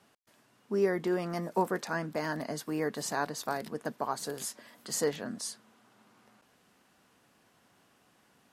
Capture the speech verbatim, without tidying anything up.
We are doing an overtime ban as we are dissatisfied with the boss's decisions.